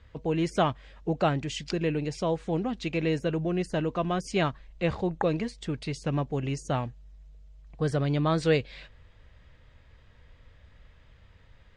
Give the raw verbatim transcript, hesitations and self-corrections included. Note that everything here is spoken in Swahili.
Polisa ukanti ushicilelo ngeselfone wajikeleza lubonisa lokaMasiya erhuqwa ngesithuthi samapolisa. Kwezamanye amazwe